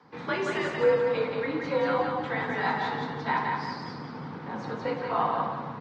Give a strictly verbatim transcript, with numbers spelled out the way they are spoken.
Placement with a retail transaction tax. That's what they call it.